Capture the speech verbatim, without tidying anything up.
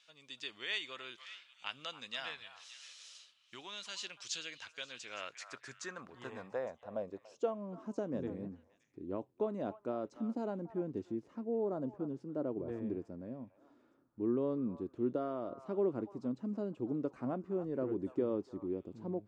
근데 이제 왜 이거를 안 넣느냐? 아, 요거는 사실은 구체적인 답변을 제가 직접 듣지는 못했는데 다만 이제 추정하자면은 네. 여건이 아까 참사라는 표현 대신 사고라는 표현을 쓴다라고 네. 말씀드렸잖아요. 물론 이제 둘 다 사고를 가리키지만 참사는 조금 더 강한 표현이라고 그렇죠. 느껴지고요. 더 참혹